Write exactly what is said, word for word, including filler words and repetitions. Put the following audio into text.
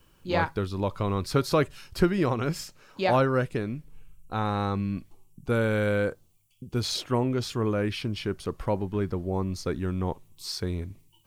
Yeah. Like, there's a lot going on. So it's like, to be honest, yeah. I reckon um, the the strongest relationships are probably the ones that you're not seeing.